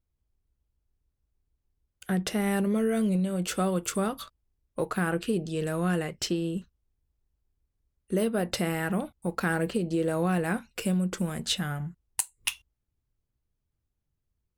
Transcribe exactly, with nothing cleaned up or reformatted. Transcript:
Atera ma rangine ocwak ocwak okato ki i dye lawala atir. Leb atero okato ki i dye lawala kemo tung acam.